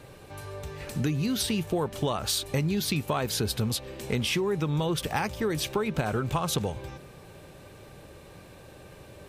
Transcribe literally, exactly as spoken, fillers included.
The U C four Plus and U C five systems ensure the most accurate spray pattern possible.